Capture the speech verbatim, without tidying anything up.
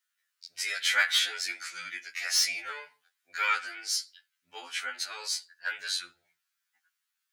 The attractions included the casino, gardens, boat rentals, and the zoo.